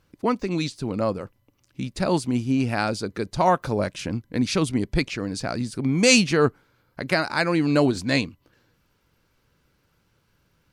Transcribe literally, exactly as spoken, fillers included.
One thing leads to another. He tells me he has a guitar collection, and he shows me a picture in his house. He's a major, I can't, I don't even know his name.